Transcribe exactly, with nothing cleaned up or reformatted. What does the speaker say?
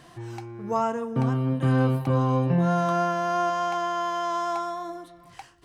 What a wonderful world.